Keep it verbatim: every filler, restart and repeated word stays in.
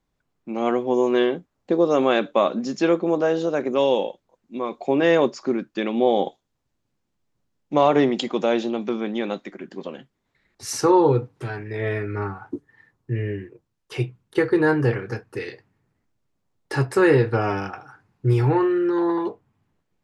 なるほどね。ってことは、まあやっぱ実力も大事だけど、まあコネを作るっていうのも、まあある意味結構大事な部分にはなってくるってことね。そうだね。まあ、うん。結局なんだろう。だって、例えば、日本の